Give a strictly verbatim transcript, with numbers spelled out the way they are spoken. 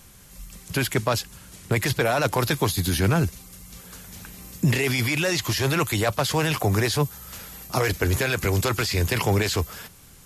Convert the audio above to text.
Entonces, ¿qué pasa? No hay que esperar a la Corte Constitucional. Revivir la discusión de lo que ya pasó en el Congreso. A ver, permítanme, le pregunto al presidente del Congreso.